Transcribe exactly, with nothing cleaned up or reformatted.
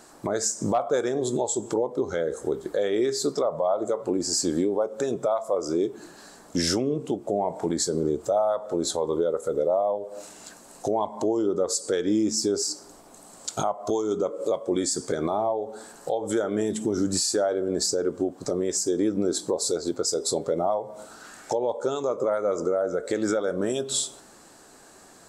mas bateremos nosso próprio recorde. É esse o trabalho que a Polícia Civil vai tentar fazer junto com a Polícia Militar, a Polícia Rodoviária Federal, com apoio das perícias, apoio da, da Polícia Penal, obviamente com o Judiciário e o Ministério Público também inserido nesse processo de persecução penal, colocando atrás das grades aqueles elementos